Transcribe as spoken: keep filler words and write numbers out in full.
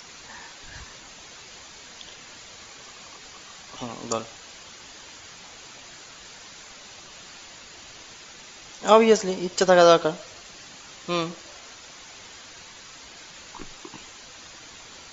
হুম বল। Obviously ইচ্ছা থাকা দরকার। হুম